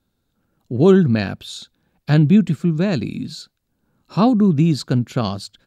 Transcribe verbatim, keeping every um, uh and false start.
world maps, and beautiful valleys. How do these contrast